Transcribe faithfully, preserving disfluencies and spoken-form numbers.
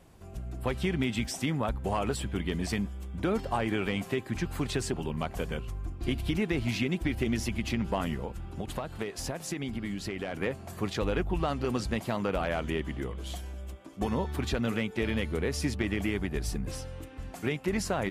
Fakir Magic Steamvac buharlı süpürgemizin dört ayrı renkte küçük fırçası bulunmaktadır. Etkili ve hijyenik bir temizlik için banyo, mutfak ve sert zemin gibi yüzeylerde fırçaları kullandığımız mekanları ayarlayabiliyoruz. Bunu fırçanın renklerine göre siz belirleyebilirsiniz. Renkleri sayesinde